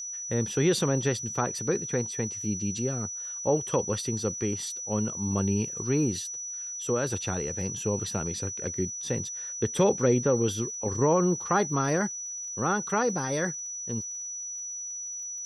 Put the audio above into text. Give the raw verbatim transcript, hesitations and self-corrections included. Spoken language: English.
Um, so here's some interesting facts about the twenty twenty-three D G R. All top listings are based on money raised. So it is a charity event, so obviously that makes a, a good sense. The top rider was Ron Kreidmeyer. Ron Kreidmeyer. And